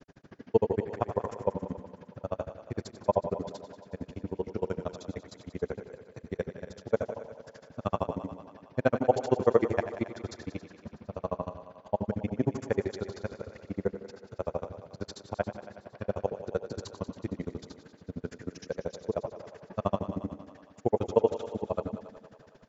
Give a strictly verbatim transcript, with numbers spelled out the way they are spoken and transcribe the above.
will recover from uh, his problems, and he will join us next year again as well. Um, and I'm also very happy to see uh, how many new faces have appeared uh, this time, and I hope that this continues in the future as well. Um, for those who